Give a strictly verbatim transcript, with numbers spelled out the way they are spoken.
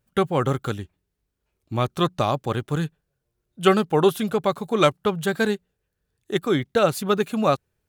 laptop order କଲି, ମାତ୍ର ତା' ପରେ ପରେ ଜଣେ ପଡ଼ୋଶୀଙ୍କ ପାଖକୁ ଲ୍ୟାପ୍‌ଟପ୍ ଜାଗାରେ ଏକ ଇଟା ଆସିବା ଦେଖି ମୁଁ ଆ